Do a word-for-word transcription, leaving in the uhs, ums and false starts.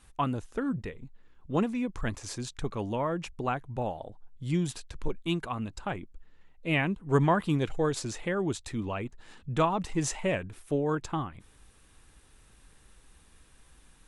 On the third day, one of the apprentices took a large black ball, used to put ink on the type, and, remarking that Horace's hair was too light, daubed his head four times.